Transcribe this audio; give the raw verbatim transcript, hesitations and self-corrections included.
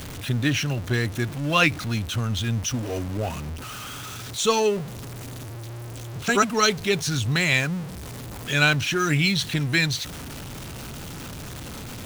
conditional pick that likely turns into a one. So, Frank Reich gets his man, and I'm sure he's convinced